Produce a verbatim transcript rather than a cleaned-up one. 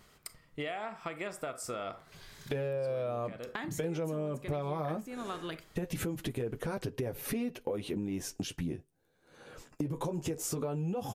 Yeah, I guess that's uh der Benjamin Pavard, der hat die fünfte gelbe Karte, der fehlt euch im nächsten Spiel. Ihr bekommt jetzt sogar noch